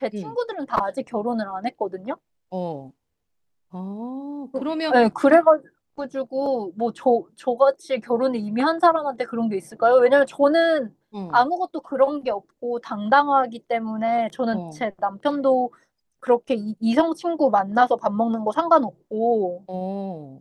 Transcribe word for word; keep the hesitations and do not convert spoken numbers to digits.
제 응. 친구들은 다 아직 결혼을 안 했거든요. 어. 어, 그러면, 네, 그래가지고 뭐 저, 저같이 결혼을 이미 한 사람한테 그런 게 있을까요? 왜냐면 저는 어, 아무것도 그런 게 없고 당당하기 때문에 저는 어, 제 남편도 그렇게 이- 이성 친구 만나서 밥 먹는 거 상관없고 어.